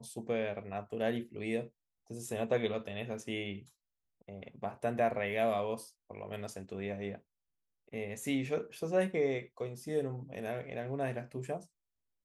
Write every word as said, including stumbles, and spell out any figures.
súper natural y fluido. Entonces se nota que lo tenés así eh, bastante arraigado a vos, por lo menos en tu día a día. Eh, sí, yo, yo sabes que coincido en, un- en al- en algunas de las tuyas.